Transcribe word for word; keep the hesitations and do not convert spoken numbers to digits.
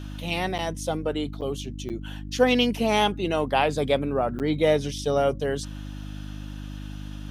can add somebody closer to training camp. You know, guys like Evan Rodriguez are still out there.